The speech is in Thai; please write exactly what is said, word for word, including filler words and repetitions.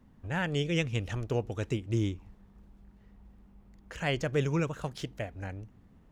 หน้านี้ก็ยังเห็นทำตัวปกติดีใครจะไปรู้เลยว่าเขาคิดแบบนั้น